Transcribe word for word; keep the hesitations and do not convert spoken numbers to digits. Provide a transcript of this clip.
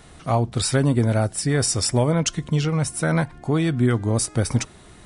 autor srednje generacije sa slovenačke književne scene, koji je bio gost pesničkog